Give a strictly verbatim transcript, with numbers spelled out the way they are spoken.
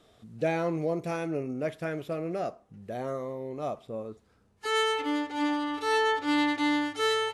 down one time, and the next time it's on an up, down, up. So it's